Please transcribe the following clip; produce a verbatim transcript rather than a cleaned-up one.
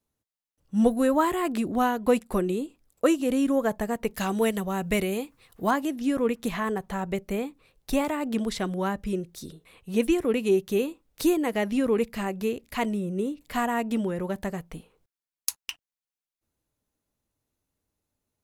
Mũgwĩ wa rangi wa ngoikoni ũigĩrĩirwo gatagatĩ ka mwena wa mbere wa gĩthiũrũrĩ kĩhana ta mbete kĩa rangi mũcamu wa pinki. Gĩthiũrũrĩ gĩkĩ kĩna gathiũrũrĩ kangĩ kanini ka rangi mwerũ gatagatĩ.